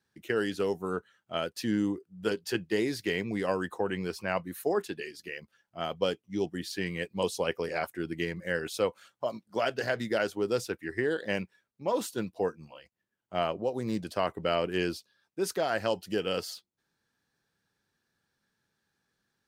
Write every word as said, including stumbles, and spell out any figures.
it carries over uh, to the today's game. We are recording this now before today's game, uh, but you'll be seeing it most likely after the game airs. So I'm glad to have you guys with us if you're here. And most importantly, uh, what we need to talk about is this guy helped get us